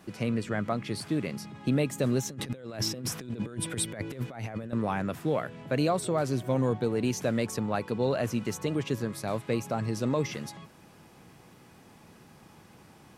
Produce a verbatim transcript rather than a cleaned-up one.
to tame his rambunctious students. He makes them listen to their lessons through the bird's perspective by having them lie on the floor. But he also has his vulnerabilities that makes him likable, as he distinguishes himself based on his emotions.